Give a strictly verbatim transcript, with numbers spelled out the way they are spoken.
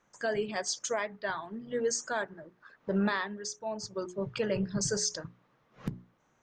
Scully has tracked down Lewis Cardinal, the man responsible for killing her sister.